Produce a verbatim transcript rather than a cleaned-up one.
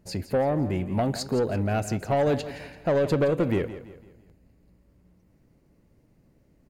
Forum, the Monk School and Massey College. Hello to both of you.